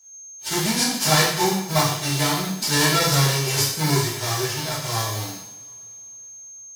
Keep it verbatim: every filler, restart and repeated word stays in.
Zu diesem Zeitpunkt machte Jan selber seine ersten musikalischen Erfahrungen.